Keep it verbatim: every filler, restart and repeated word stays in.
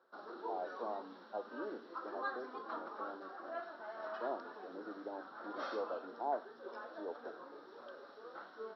uh, from our community, from our churches, from our families, from our friends, and maybe we don't even feel that we have real friends.